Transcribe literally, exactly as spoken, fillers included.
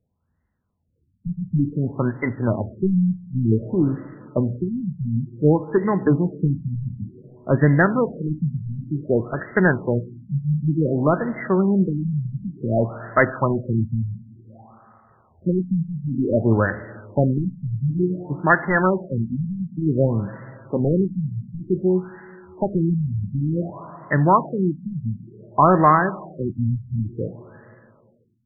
Using for an Internet of Things, IoT, and or signal business continuity. As the number of solutions grows exponential, it will be eleven trillion dollars by twenty twenty-two. Solutions will be everywhere, from smart cameras and easy warnings, from managing messages, helping and watching our lives are easy to